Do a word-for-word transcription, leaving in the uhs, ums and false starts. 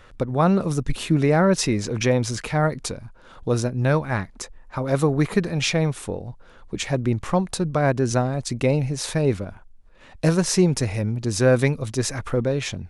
But one of the peculiarities of James's character was that no act, however wicked and shameful, which had been prompted by a desire to gain his favour, ever seemed to him deserving of disapprobation.